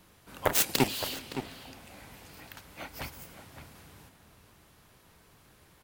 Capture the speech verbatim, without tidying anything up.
Hoffentlich.